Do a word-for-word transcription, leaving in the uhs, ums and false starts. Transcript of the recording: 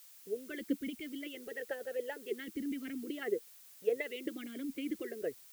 உங்களுக்கு பிடிக்கவில்லை என்பதற்காகவெல்லாம் என்னால் திரும்பி வர முடியாது. என்ன வேண்டுமானாலும் செய்து கொள்ளுங்கள்.